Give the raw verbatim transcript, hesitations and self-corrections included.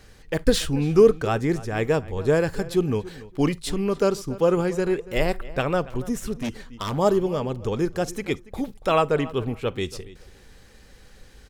একটা সুন্দর কাজের জায়গা বজায় রাখার জন্য পরিচ্ছন্নতার সুপারভাইজারের একটানা প্রতিশ্রুতি আমার এবং আমার দলের কাছ থেকে খুব তাড়াতাড়ি প্রশংসা পেয়েছে।